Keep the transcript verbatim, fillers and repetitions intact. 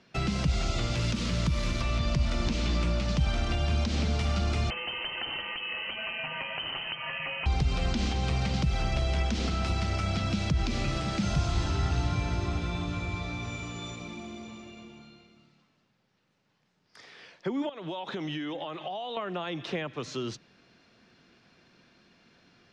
Hey, we want to welcome you on all our nine campuses.